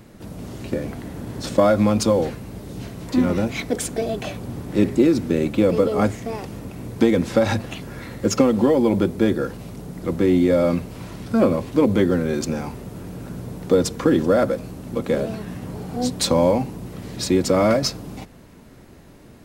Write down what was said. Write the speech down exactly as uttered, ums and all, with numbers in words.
Okay. It's five months old. Do you know that? Looks big. It is big, yeah, big but I... Fat. Big and fat. It's going to grow a little bit bigger. It'll be, um, I don't know, a little bigger than it is now. But it's pretty rabid. Look at yeah. it. It's tall. See its eyes?